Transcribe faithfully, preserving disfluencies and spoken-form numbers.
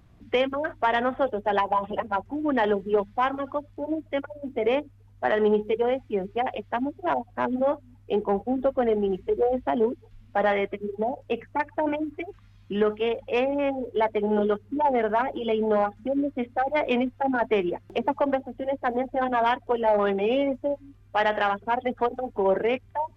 tema para nosotros, a la, las vacunas, los biofármacos, son un tema de interés para el Ministerio de Ciencia. Estamos trabajando en conjunto con el Ministerio de Salud para determinar exactamente lo que es la tecnología, ¿verdad?, y la innovación necesaria en esta materia. Estas conversaciones también se van a dar con la O M S para trabajar de forma correcta